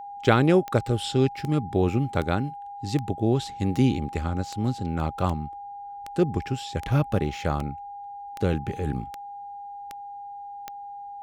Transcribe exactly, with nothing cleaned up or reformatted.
چانٮ۪و کتھو سۭتۍ چھُ مےٚ بوزُن تگان زِ بہٕ گوس ہِندی امتحانس منز ناکام تہٕ بہٕ چھُس سٮ۪ٹھاہ پریشان۔ طٲلبِ علم